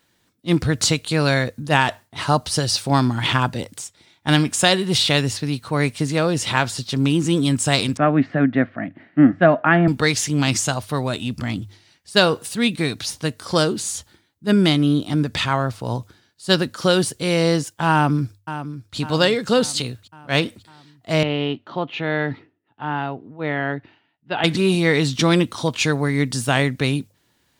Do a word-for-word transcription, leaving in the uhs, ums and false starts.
in particular that helps us form our habits. And I'm excited to share this with you, Corey, because you always have such amazing insight and it's always so different. Mm. So I am bracing myself for what you bring. So three groups, the close, the many, and the powerful. So the close is um, um, people um, that you're close um, to, right? Um, a culture uh, where the idea here is join a culture where you're desired by,